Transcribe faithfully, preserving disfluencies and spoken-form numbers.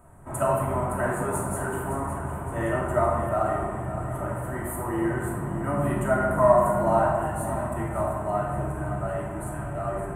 Tell if you go on Craigslist and search for them, they don't drop any value for like three, four years. You normally drive a car off the lot and it's only take it off the lot because it's down by eight percent value.